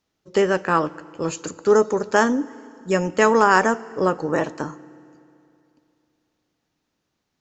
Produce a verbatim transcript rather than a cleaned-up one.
Morter de calc l'estructura portant i amb teula àrab la coberta.